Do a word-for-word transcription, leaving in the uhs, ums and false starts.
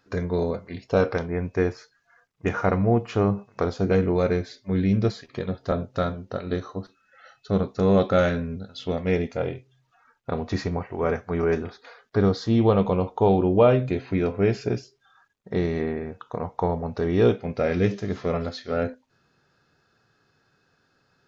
Tengo en mi lista de pendientes viajar mucho. Parece que hay lugares muy lindos y que no están tan, tan lejos. Sobre todo acá en Sudamérica hay, hay muchísimos lugares muy bellos. Pero sí, bueno, conozco Uruguay, que fui dos veces. Eh, conozco Montevideo y Punta del Este, que fueron las ciudades.